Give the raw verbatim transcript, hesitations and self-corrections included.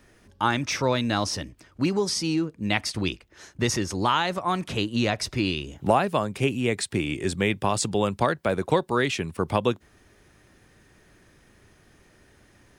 I'm Troy Nelson. We will see you next week. This is Live on K E X P. Live on K E X P is made possible in part by the Corporation for Public